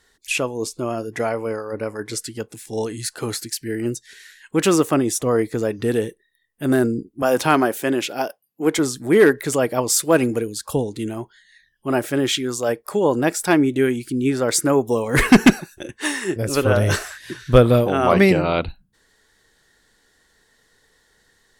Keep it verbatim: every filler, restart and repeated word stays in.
shovel the snow out of the driveway or whatever just to get the full East Coast experience, which was a funny story because I did it. And then by the time I finished, I, which was weird because like I was sweating, but it was cold, you know. When I finished, she was like, cool, next time you do it, you can use our snow blower. That's but, funny. Uh, but, uh, oh my I mean, God.